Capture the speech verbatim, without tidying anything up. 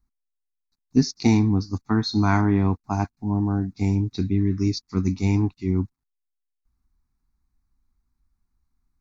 This game was the first Mario platformer game to be released for the GameCube.